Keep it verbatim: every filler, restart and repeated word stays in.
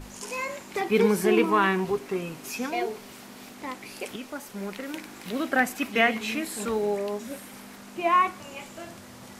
Теперь мы заливаем вот этим. И посмотрим. Будут расти пять часов. пять.